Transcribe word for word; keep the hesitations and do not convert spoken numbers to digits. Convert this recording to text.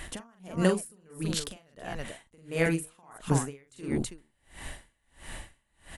John had no sooner reached Canada than Mary's heart was there too.